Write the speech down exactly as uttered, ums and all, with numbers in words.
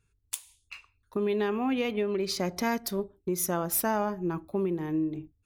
kumi na moja jumlisha tatu ni sawasawa na kumi na nne.